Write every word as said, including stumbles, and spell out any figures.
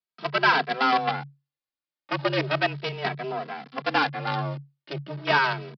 เขาก็ด่าแต่เราอ่ะเพราะคนอื่นเขาเป็นซีเนียร์กันหมดอ่ะเขาก็ด่าแต่เราผิดทุกอย่าง